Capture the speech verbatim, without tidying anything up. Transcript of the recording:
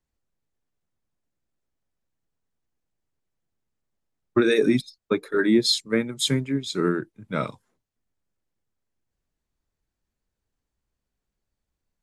Were they at least like courteous random strangers or no?